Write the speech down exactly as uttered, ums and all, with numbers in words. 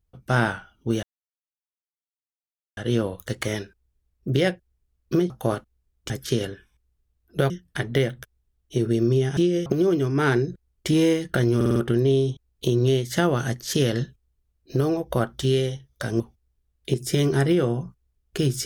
apar wiye aryo keken. Biak me kot acel dok adek i wi mia tye nyonyo man tye ka nyuto ni i nge cawa acel nwongo kot tye ka ngok. I ceng aryo ki